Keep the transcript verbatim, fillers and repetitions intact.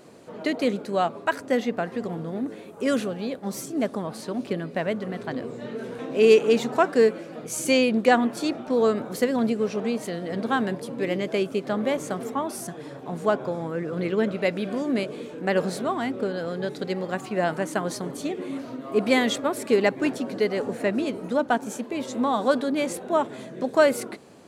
Deux territoires partagés par le plus grand nombre, et aujourd'hui on signe la convention qui nous permet de le mettre en œuvre. Et, et je crois que c'est une garantie pour... Vous savez qu'on dit qu'aujourd'hui c'est un drame un petit peu, la natalité est en baisse en France, on voit qu'on on est loin du baby-boom, mais malheureusement hein, que notre démographie va, va s'en ressentir. Eh bien je pense que la politique d'aide aux familles doit participer justement à redonner espoir. Pourquoi est-ce que